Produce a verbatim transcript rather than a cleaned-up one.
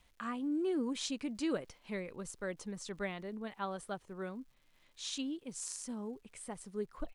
"I knew she could do it," Harriet whispered to Mister Brandon when Alice left the room. "She is so excessively quick.